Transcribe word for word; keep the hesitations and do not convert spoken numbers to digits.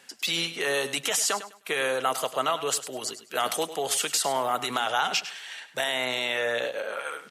puis euh, des questions que l'entrepreneur doit se poser. Puis, entre autres, pour ceux qui sont en démarrage, ben euh,